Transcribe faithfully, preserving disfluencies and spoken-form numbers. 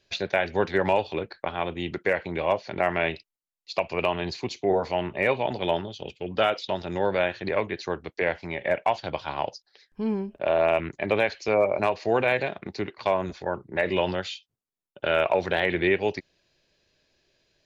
de tijd wordt weer mogelijk. We halen die beperking eraf en daarmee stappen we dan in het voetspoor van heel veel andere landen, zoals bijvoorbeeld Duitsland en Noorwegen, die ook dit soort beperkingen eraf hebben gehaald. Hmm. Um, en dat heeft uh, een hoop voordelen, natuurlijk gewoon voor Nederlanders uh, over de hele wereld.